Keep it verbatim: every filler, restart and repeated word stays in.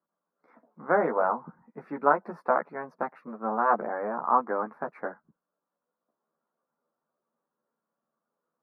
Very well. If you'd like to start your inspection of the lab area, I'll go and fetch her.